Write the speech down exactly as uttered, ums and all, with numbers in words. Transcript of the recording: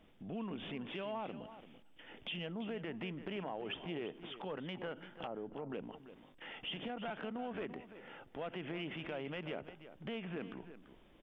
Bunul simț e o armă. Cine nu vede din prima o știre scornită are o problemă. Și chiar dacă nu o vede, poate verifica imediat. De exemplu,